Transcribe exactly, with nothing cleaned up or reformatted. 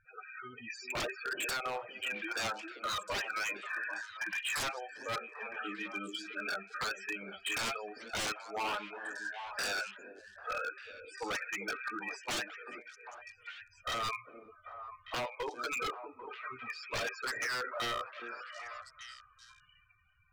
the Foodie Slicer channel. You can do that uh, by going to the channel button in Easy Boost and then pressing channels as one and uh, selecting the Foodie Slicer. Um, I'll open the Foodie Slicer here. Uh,